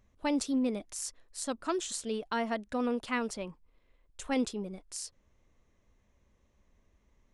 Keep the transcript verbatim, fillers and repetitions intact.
Twenty minutes. Subconsciously, I had gone on counting. Twenty minutes.